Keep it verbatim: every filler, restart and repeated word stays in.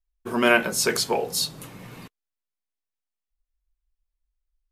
per minute at six volts.